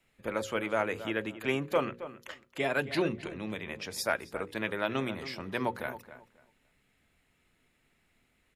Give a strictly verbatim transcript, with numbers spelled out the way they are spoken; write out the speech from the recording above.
per la sua rivale Hillary Clinton, che ha raggiunto i numeri necessari per ottenere la nomination democratica.